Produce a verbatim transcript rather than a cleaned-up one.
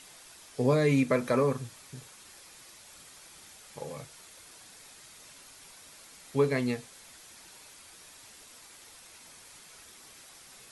Joder, y para el calor. Joder. Fue caña.